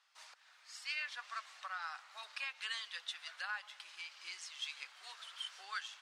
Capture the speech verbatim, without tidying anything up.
Seja para qualquer grande atividade que exigir recursos, hoje